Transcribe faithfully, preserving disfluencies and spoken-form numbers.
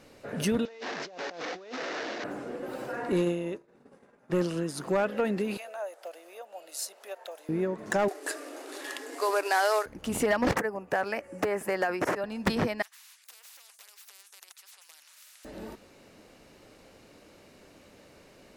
Yule Yatacue, eh, del resguardo indígena de Toribío, municipio de Toribío, Cauca. Gobernador, quisiéramos preguntarle desde la visión indígena,